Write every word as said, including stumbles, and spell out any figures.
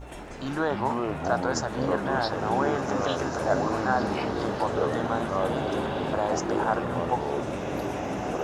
Y luego trato de salirme a dar una vuelta, intento pelear con alguien, otro tema diferente para despejarme un poco.